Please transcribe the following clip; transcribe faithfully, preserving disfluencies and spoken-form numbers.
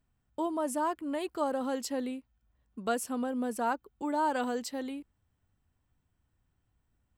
ओ मजाक नहि कऽ रहल छलीह, बस हमर मजाक उड़ा रहल छलीह।